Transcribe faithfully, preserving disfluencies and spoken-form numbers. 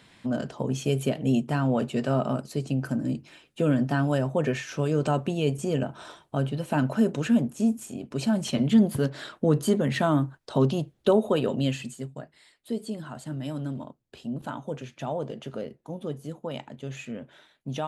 呃，投一些简历，但我觉得呃，最近可能用人单位或者是说又到毕业季了，我觉得反馈不是很积极，不像前阵子我基本上投递都会有面试机会，最近好像没有那么频繁，或者是找我的这个工作机会啊，就是你知道。